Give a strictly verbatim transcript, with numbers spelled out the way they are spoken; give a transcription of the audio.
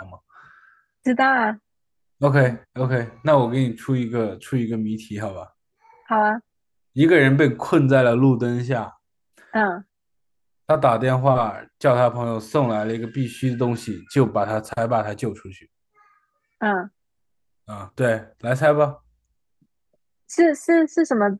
吗知道啊。？OK OK，那我给你出一个出一个谜题，好吧？好啊。一个人被困在了路灯下，嗯。他打电话叫他朋友送来了一个必须的东西，就把他才把他救出去。嗯。啊，对，来猜吧。是是是什么